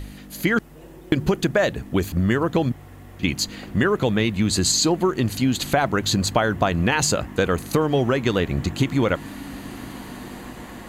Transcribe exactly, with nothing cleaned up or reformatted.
Fear has been put to bed with Miracle sheets. Miracle Made uses silver-infused fabrics inspired by NASA that are thermal regulating to keep you at a